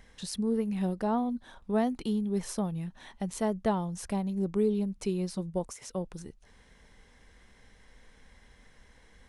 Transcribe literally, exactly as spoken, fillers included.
smoothing her gown, went in with Sonia and sat down, scanning the brilliant tiers of boxes opposite.